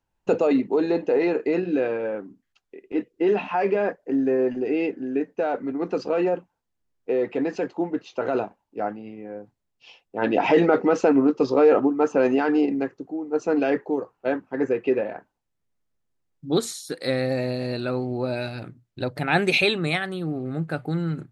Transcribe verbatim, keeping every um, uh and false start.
انت طيب قول لي انت ايه ايه ال- ايه إيه الحاجه اللي اللي ايه اللي انت من وانت صغير آه، كان نفسك تكون بتشتغلها يعني آه، يعني حلمك مثلا من وانت صغير اقول مثلا يعني انك تكون مثلا لعيب كوره فاهم حاجه زي كده يعني. بص، آه لو آه لو كان عندي حلم يعني وممكن اكون